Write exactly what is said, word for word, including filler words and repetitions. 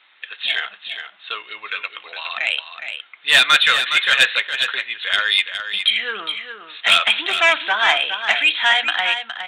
That's true. Yeah, that's yeah. true. So it would end up with a lot. Right, right. Yeah, I'm not sure. Yeah, like, Secret has like this crazy varied, varied. I do. I, I think it's outside. Every time I, I